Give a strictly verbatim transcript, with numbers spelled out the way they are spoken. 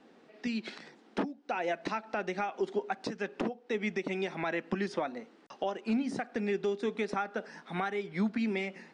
थूकता या थाकता देखा, उसको अच्छे से ठोकते भी दिखेंगे हमारे पुलिस वाले। और इन्हीं सख्त निर्देशों के साथ हमारे यूपी में